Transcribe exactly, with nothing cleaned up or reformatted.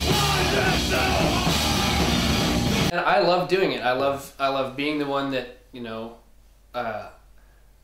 And I love doing it. I love I love being the one that, you know, uh,